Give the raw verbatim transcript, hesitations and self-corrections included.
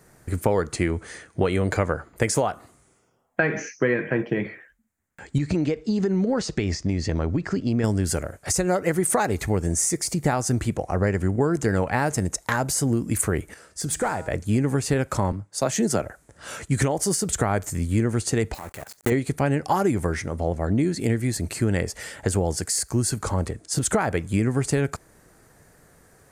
Looking forward to what you uncover. Thanks a lot. Thanks. Brilliant. Thank you. You can get even more space news in my weekly email newsletter. I send it out every Friday to more than sixty thousand people. I write every word, there are no ads, and it's absolutely free. Subscribe at universe.com slash newsletter. You can also subscribe to the Universe Today podcast. There you can find an audio version of all of our news, interviews, and Q and A's, as well as exclusive content. Subscribe at universe today dot com.